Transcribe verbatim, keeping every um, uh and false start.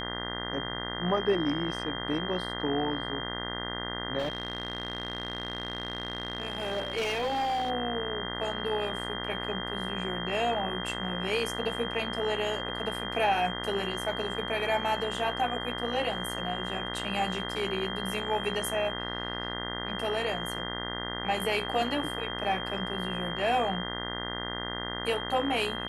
É uma delícia, bem gostoso, né? Uhum. Eu, quando eu fui para Campos do Jordão a última vez, quando eu fui para intolerância, quando eu fui para tolerância, só quando eu fui para Gramado eu já tava com intolerância, né? Eu já tinha adquirido, desenvolvido essa intolerância. Mas aí quando eu fui para Campos do Jordão, eu tomei